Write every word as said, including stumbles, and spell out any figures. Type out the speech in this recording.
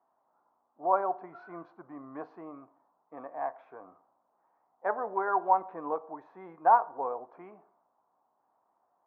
Loyalty seems to be missing in action. Everywhere one can look, we see not loyalty,